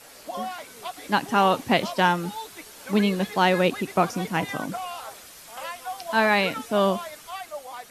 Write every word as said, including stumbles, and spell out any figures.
knocked out Petchdam, winning the flyweight kickboxing title. All right, so